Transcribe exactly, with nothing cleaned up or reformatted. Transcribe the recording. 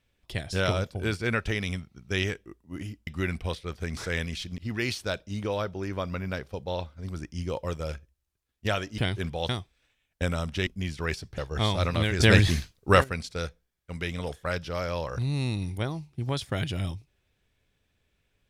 cast. Yeah, it, it's entertaining. They we, Gruden posted a thing saying he should. He raced that Eagle, I believe, on Monday Night Football. I think it was the Eagle or the yeah the Eagle okay. in Baltimore. Oh. And um, Jake needs to race a Pepper. Oh, so I don't know if he's making reference to him being a little fragile or. Mm, well, he was fragile.